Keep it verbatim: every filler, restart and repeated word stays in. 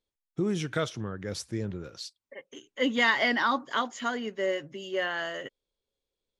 Who is your customer, I guess, at the end of this? Yeah. And I'll, I'll tell you the, the, uh,